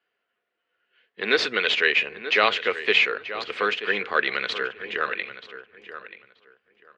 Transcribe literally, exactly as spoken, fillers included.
In this administration, Joschka Fischer was the first Green Party minister in Germany.